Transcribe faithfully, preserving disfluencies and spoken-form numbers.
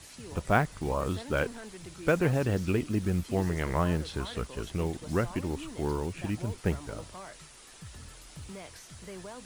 The fact was that Featherhead had lately been forming alliances such as no reputable squirrel should even think of.